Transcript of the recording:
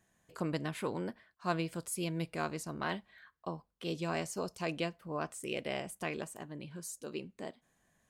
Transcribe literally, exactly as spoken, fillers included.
kombination har vi fått se mycket av i sommar. Och jag är så taggad på att se det stylas även i höst och vinter.